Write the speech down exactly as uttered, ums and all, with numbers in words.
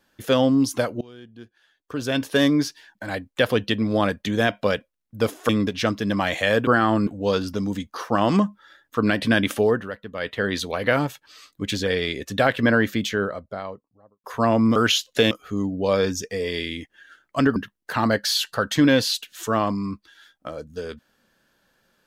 films that would present things. And I definitely didn't want to do that. But the thing that jumped into my head around was the movie Crumb from nineteen ninety-four, directed by Terry Zwigoff, which is a, it's a documentary feature about Robert Crumb, first thing, who was a underground comics cartoonist from uh, the